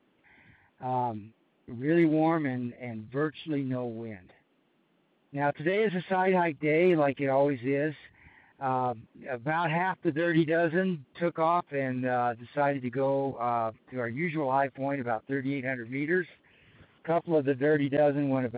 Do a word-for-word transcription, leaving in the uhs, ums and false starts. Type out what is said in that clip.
Um, really warm and, and virtually no wind. Now, today is a side hike day, like it always is. Uh, about half the Dirty Dozen took off and uh, decided to go uh, to our usual high point, about thirty-eight hundred meters. A couple of the Dirty Dozen went